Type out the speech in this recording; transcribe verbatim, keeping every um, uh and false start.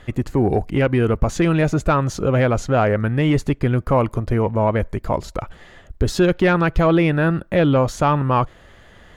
nittiotvå och erbjuder personlig assistans över hela Sverige med nio stycken lokalkontor varav ett i Karlstad. Besök gärna Karolinen eller Sandmark.